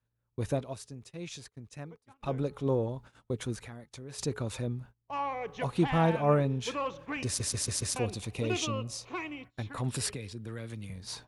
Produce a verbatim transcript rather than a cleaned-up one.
with that ostentatious contempt of public law which was characteristic of him, occupied Orange, dismantled fortifications, and confiscated the revenues.